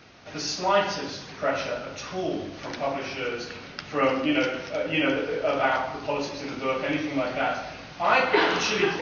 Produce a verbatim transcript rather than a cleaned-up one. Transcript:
the slightest pressure at all from publishers, from, you know, uh, you know, about the politics of the book, anything like that. I actually